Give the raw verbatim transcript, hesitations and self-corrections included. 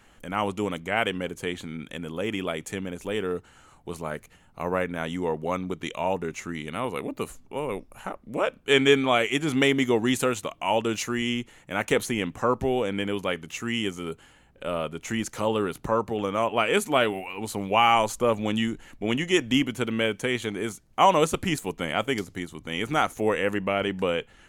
And I was doing a guided meditation, and the lady, like ten minutes later, was like, all right, now you are one with the alder tree. And I was like, what the, f- oh, how, what? And then, like, it just made me go research the alder tree, and I kept seeing purple, and then it was like the tree is a, uh, the tree's color is purple, and all. Like, it's like it was some wild stuff when you, but when you get deep into the meditation, it's, I don't know, it's a peaceful thing. I think it's a peaceful thing. It's not for everybody, but